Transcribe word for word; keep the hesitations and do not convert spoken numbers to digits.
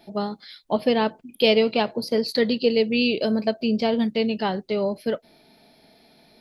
होगा। और फिर आप कह रहे हो कि आपको सेल्फ स्टडी के लिए भी अ, मतलब तीन चार घंटे निकालते हो फिर।